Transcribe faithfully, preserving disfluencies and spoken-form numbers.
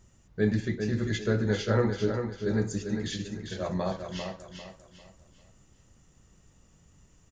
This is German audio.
Wenn die fiktive Gestalt in Erscheinung tritt, wendet sich die Geschichte dramatisch.